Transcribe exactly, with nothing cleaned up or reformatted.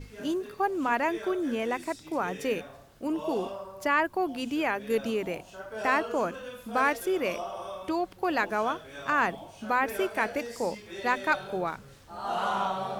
ᱤᱧ ᱠᱷᱚᱱ ᱢᱟᱨᱟᱝ ᱠᱩᱧ ᱧᱮᱞ ᱟᱠᱟᱫ ᱠᱚᱣᱟ ᱡᱮ ᱩᱱᱠᱩ ᱪᱟᱨ ᱠᱚ ᱜᱤᱰᱤᱭᱟ ᱜᱟᱹᱰᱭᱟᱹ ᱨᱮ, ᱛᱟᱨᱯᱚᱨ ᱵᱟᱹᱲᱥᱤ ᱨᱮ ᱴᱳᱯ ᱠᱚ ᱞᱟᱜᱟᱣᱟ ᱟᱨ ᱵᱟᱹᱲᱥᱤ ᱠᱟᱛᱮᱫ ᱠᱚ ᱨᱟᱠᱟᱵ ᱠᱚᱣᱟ ᱾